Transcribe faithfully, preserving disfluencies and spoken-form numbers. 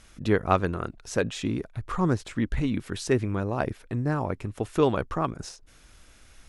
"Dear Avenant," said she, "I promised to repay you for saving my life, and now I can fulfill my promise."